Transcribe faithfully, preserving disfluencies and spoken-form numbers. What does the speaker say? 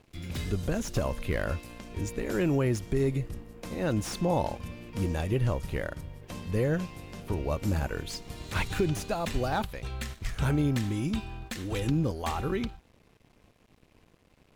The best healthcare is there in ways big and small. United Healthcare. There for what matters. I couldn't stop laughing. I mean, me? Win the lottery?